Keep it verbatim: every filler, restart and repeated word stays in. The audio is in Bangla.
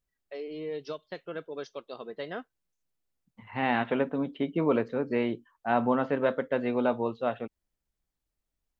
এই জব সেক্টরে প্রবেশ করতে হবে, তাই না? হ্যাঁ, আসলে তুমি ঠিকই বলেছো যে এই বোনাসের ব্যাপারটা যেগুলা বলছো আসলে